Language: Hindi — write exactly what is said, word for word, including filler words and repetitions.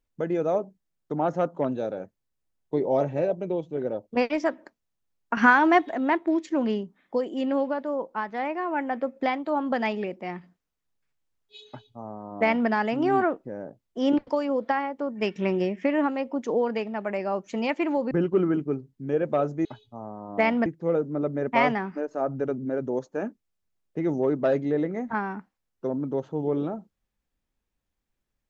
बट ये बताओ तुम्हारे साथ कौन जा रहा है? कोई और है अपने दोस्त वगैरह? मेरे साथ, हाँ मैं मैं पूछ लूंगी, कोई इन होगा तो आ जाएगा, वरना तो प्लान तो हम बना ही लेते हैं। हाँ प्लान बना लेंगे और ठीक है। इन कोई होता है तो देख लेंगे, फिर हमें कुछ और देखना पड़ेगा ऑप्शन, या फिर वो भी बिल्कुल बिल्कुल, मेरे पास भी हाँ प्लान बन, एक थोड़ा मतलब मेरे है पास ना। मेरे साथ मेरे, मेरे दोस्त हैं, ठीक है, वो भी बाइक ले लेंगे। हाँ तो अपने दोस्त को बोलना